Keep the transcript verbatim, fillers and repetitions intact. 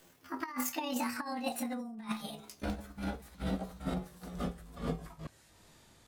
Pop out screws that hold it to the wall back in.